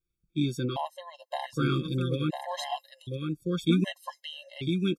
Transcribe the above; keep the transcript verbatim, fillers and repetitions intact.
He is an author of the background in law enforcement. Law enforcement. He went from being a, he went